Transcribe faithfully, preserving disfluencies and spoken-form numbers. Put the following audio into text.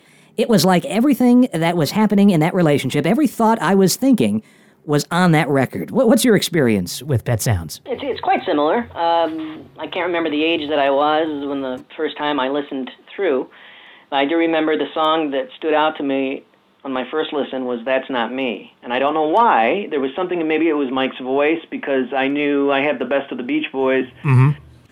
It was like everything that was happening in that relationship, every thought I was thinking was on that record. What's your experience with Pet Sounds? It's, it's quite similar. Um, I can't remember the age that I was when the first time I listened through. I do remember the song that stood out to me on my first listen was That's Not Me. And I don't know why. There was something, maybe it was Mike's voice, because I knew I had the best of the Beach Boys. Mm-hmm.